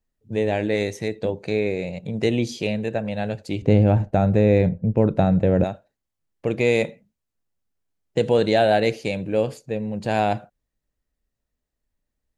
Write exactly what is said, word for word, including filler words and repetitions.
de darle ese toque inteligente también a los chistes es bastante importante, ¿verdad? Porque te podría dar ejemplos de muchas